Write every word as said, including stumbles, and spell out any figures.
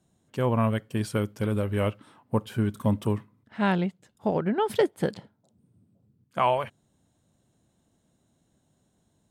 och varannan vecka i Södertälje där vi har vårt huvudkontor. Härligt. Har du någon fritid? Ja.